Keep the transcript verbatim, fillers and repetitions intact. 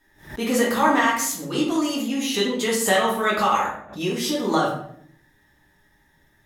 Because at CarMax, we believe you shouldn't just settle for a car. You should love